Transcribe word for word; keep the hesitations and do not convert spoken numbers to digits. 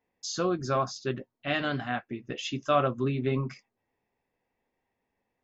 so exhausted and unhappy that she thought of leaving